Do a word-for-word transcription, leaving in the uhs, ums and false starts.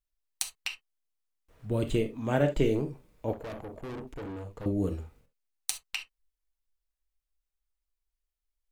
Boche marateng' okwako kor polo kawuono.